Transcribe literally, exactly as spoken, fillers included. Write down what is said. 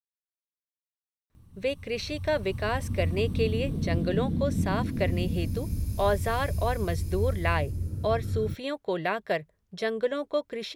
वे कृषि का विकास करने के लिए जंगलों को साफ़ करने हेतु औज़ार और मज़दूर लाए और सूफ़ियों को लाकर जंगलों को कृषि